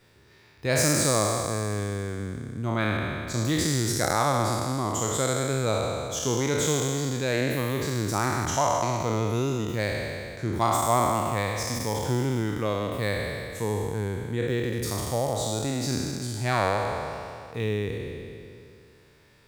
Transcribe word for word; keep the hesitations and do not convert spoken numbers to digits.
Det er sådan så, øh, når man som virksomhed skal arbejde med sit klimaaftryk, så er der det, der hedder scope et og to, ligesom det der inden for virksomhedens egen kontrol, det kan få noget ved, vi kan købe grøn strøm, vi kan skifte vores kølemøbler, vi kan få øh, mere bæredygtig transport osv. Det er ligesom herovre. Øh,